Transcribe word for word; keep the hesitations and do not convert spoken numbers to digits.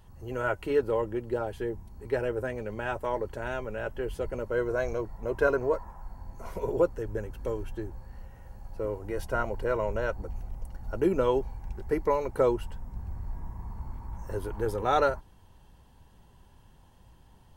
You know how kids are, good gosh, they got everything in their mouth all the time and out there sucking up everything, no, no telling what, what they've been exposed to. So I guess time will tell on that, but I do know the people on the coast, there's a, there's a lot of